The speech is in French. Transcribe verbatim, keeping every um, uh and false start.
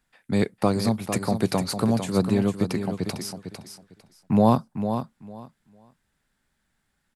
Mais par exemple, tes compétences, comment tu vas développer tes compétences? Moi,